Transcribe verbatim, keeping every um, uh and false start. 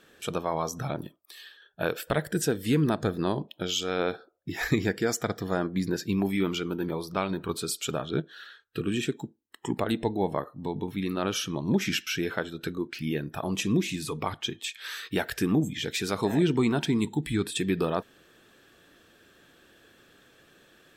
sprzedawała zdalnie. W praktyce wiem na pewno, że jak ja startowałem biznes i mówiłem, że będę miał zdalny proces sprzedaży, to ludzie się klupali po głowach, bo mówili, no ale Szymon, musisz przyjechać do tego klienta, on cię musi zobaczyć, jak ty mówisz, jak się zachowujesz, bo inaczej nie kupi od ciebie dorad.